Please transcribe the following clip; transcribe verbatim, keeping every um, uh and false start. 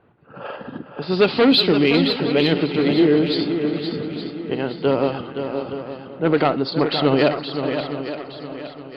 This is a first for me. I've been here for three years, and uh, never gotten this much snow yet.